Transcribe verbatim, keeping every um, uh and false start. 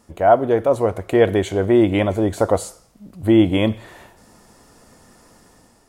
Inkább, ugye itt az volt a kérdés, hogy a végén, az egyik szakasz végén